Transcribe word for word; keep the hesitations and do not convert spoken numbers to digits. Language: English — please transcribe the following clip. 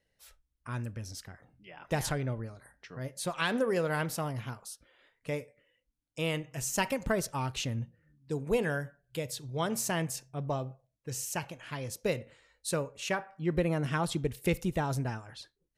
on their business card. Yeah. That's yeah. how you know realtor, True. Right? So I'm the realtor, I'm selling a house. Okay. And a second price auction, the winner gets one cent above the second highest bid. So Shep, you're bidding on the house, you bid fifty thousand dollars.